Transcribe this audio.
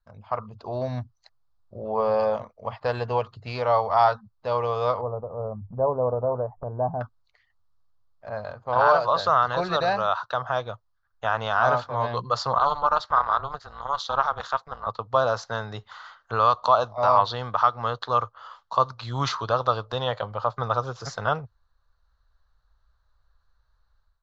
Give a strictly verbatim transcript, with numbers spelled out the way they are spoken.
الحرب تقوم و... واحتل دول كتيرة، وقعد دولة ورا دولة دولة ورا دولة يحتلها. آه، انا عارف فهو اصلا ت- عن كل ده. هتلر كام حاجه، يعني اه، عارف موضوع، تمام. بس اول مره اسمع معلومه ان هو الصراحه بيخاف من اطباء الاسنان دي. اللي هو قائد اه، عظيم بحجم هتلر، قاد جيوش ودغدغ الدنيا، كان بيخاف من دكاتره السنان.